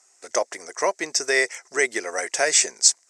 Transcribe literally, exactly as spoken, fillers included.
adopting the crop into their regular rotations.